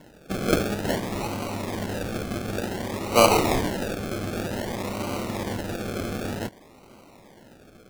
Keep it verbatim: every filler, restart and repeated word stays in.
ก็